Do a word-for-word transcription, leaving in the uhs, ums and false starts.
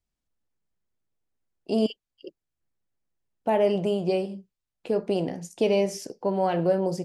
Y para el D J, ¿qué opinas? ¿Quieres como algo de música